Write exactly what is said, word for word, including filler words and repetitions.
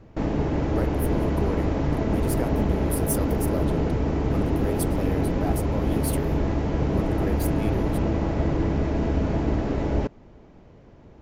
Right before recording, we just got the news that Celtics legend, one of the greatest players in basketball history, one of the greatest leaders,